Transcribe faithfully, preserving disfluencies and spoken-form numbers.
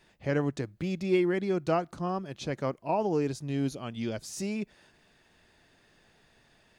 Head over to b d a radio dot com and check out all the latest news on U F C.